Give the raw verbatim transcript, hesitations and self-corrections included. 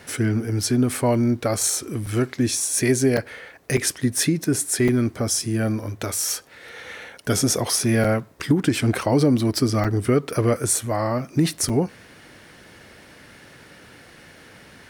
Film im Sinne von, dass wirklich sehr, sehr explizite Szenen passieren und dass, dass es auch sehr blutig und grausam sozusagen wird, aber es war nicht so.